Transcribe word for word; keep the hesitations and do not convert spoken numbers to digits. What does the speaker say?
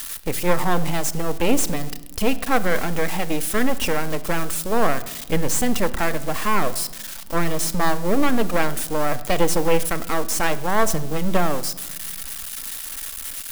If your home has no basement, take cover under heavy furniture on the ground floor in the center part of the house, or in a small room on the ground floor that is away from outside walls and windows.